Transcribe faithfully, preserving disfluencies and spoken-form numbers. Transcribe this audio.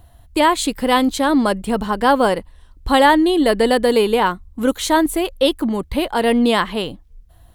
त्या शिखरांच्या मध्यभागावर फळांनी लदलदलेल्या वृक्षांचे एक मोठे अरण्य आहे.